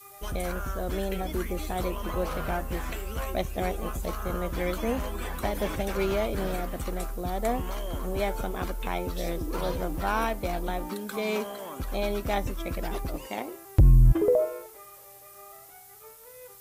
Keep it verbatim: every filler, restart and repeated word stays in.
And so me and hubby decided to go check out this restaurant in Clifton, New Jersey. We had the sangria and we had the pina colada, and we had some appetizers. It was a vibe. They had live D Js, and you guys should check it out, okay?